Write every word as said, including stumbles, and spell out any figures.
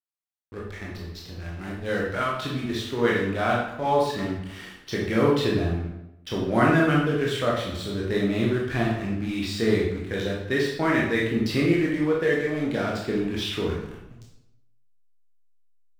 repentance to them, right? They're about to be destroyed, and God calls him to go to them, to warn them of their destruction so that they may repent and be saved. Because at this point, if they continue to do what they're doing, God's going to destroy them.